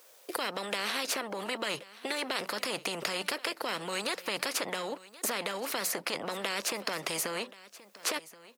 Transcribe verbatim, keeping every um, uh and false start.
Kết quả bóng đá hai trăm bốn mươi bảy, nơi bạn có thể tìm thấy các kết quả mới nhất về các trận đấu, giải đấu và sự kiện bóng đá trên toàn thế giới. Check.